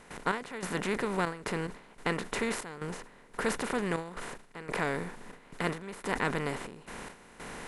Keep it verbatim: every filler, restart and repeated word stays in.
I chose the Duke of Wellington and two sons, Christopher North and Co., and Mister Abernethy.